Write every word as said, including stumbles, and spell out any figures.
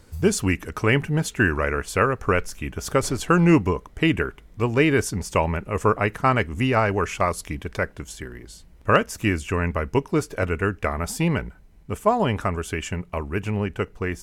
This week, acclaimed mystery writer Sarah Paretsky discusses her new book, Pay Dirt, the latest installment of her iconic V I Warshawski detective series. Paretsky is joined by Booklist editor Donna Seaman. The following conversation originally took place